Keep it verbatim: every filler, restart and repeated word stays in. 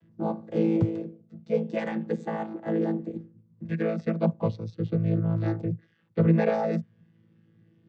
No, eh, quien quiera empezar, adelante. Yo quiero decir dos cosas, eso es mi hermano. La primera es